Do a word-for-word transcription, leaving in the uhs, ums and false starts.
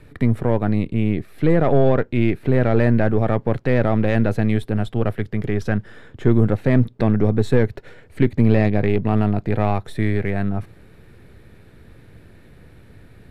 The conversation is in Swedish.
flyktingfrågan i, i flera år i flera länder. Du har rapporterat om det ända sedan just den här stora flyktingkrisen tjugohundrafemton. Du har besökt flyktingläger i bland annat Irak, Syrien.